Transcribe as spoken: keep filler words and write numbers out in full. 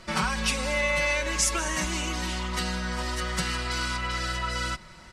I can't explain.